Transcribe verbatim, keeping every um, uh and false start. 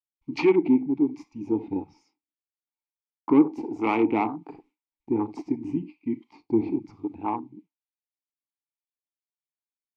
Und hier begegnet uns dieser Vers. Gott sei Dank, der uns den Sieg gibt durch unseren Herrn